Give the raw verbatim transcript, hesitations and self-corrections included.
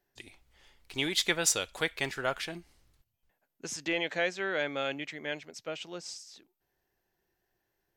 Can you each give us a quick introduction? This is Daniel Kaiser. I'm a nutrient management specialist.